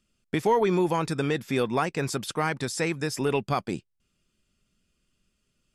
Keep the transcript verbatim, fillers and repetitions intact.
Before we move on to the midfield, like and subscribe to save this little puppy.